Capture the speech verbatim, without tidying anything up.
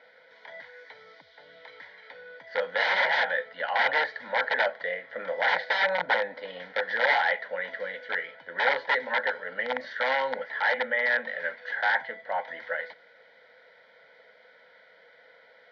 So there you have it, the August market update from the Lifestyle and Ben team for July twenty twenty-three. The real estate market remains strong with high demand and attractive property prices.